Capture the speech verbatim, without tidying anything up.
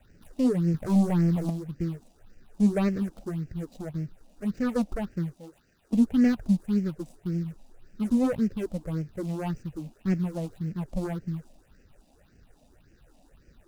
Stories online along the beach, who run and cling to each other and share their preferences, but you cannot conceive of the stream, and you are incapable of generosity, admiration, or politeness.